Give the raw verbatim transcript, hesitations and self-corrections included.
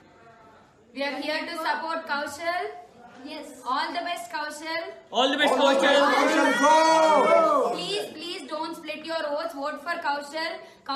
We are here to support Kaushal. Yes. All the best, Kaushal. All the best, Kaushal. Kaushal, go! Please, please don't split your votes. Vote for Kaushal.